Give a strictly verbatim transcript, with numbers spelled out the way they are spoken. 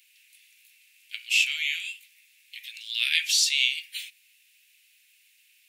I will show you. You can live see